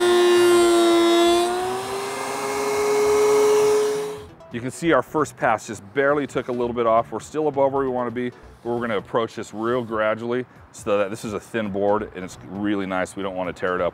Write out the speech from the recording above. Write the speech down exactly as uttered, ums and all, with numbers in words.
You can see our first pass just barely took a little bit off. We're still above where we want to be, but we're going to approach this real gradually so that this is a thin board and it's really nice. We don't want to tear it up.